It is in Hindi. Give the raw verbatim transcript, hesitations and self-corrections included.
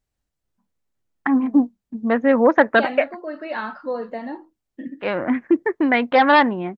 वैसे हो सकता था। कैमरे को कोई कोई आंख बोलता है ना। कै- नहीं, कैमरा नहीं है।